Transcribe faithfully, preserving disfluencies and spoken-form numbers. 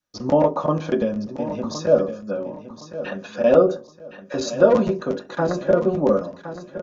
more confident in himself, though, and felt as though he could conquer the world.